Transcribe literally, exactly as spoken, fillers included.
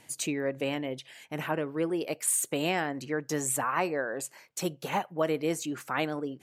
to your advantage and how to really expand your desires to get what it is you finally